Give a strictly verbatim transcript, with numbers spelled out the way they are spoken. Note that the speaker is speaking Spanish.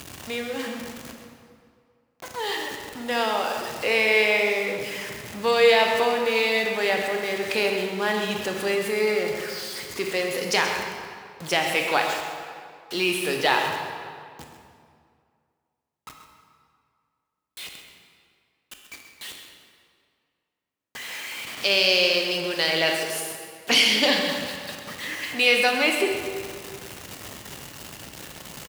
No, eh, voy a poner, voy a poner qué animalito puede ser. Estoy pensando, ya, ya sé cuál. Listo, ya. Eh, ninguna de las dos. Ni es doméstico